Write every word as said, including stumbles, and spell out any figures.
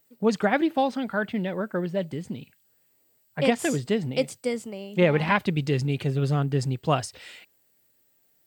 Was Gravity Falls on Cartoon Network or was that Disney? I it's, guess it was Disney. It's Disney. Yeah, yeah, it would have to be Disney because it was on Disney Plus.